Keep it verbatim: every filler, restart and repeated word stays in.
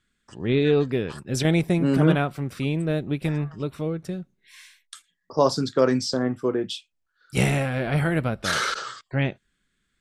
real good. Is there anything mm-hmm. coming out from Fiend that we can look forward to? Clausen's got insane footage. Yeah, I heard about that. Great.